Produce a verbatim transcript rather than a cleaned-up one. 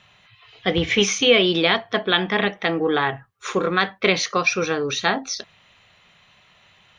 Edifici aïllat de planta rectangular, format tres cossos adossats.